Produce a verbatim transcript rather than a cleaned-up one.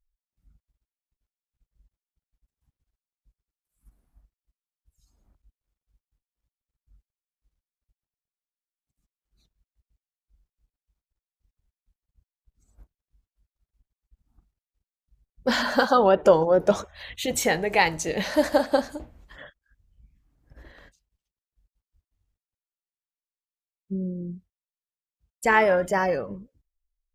我懂，我懂，是钱的感觉。嗯，加油加油！